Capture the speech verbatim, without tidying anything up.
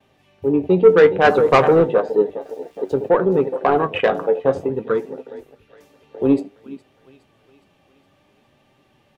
When you think your brake pads are properly adjusted, it's important to make a final check by testing the brake lift. When you